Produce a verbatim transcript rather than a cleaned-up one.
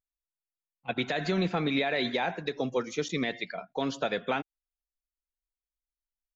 Habitatge unifamiliar aïllat de composició simètrica, consta de planta.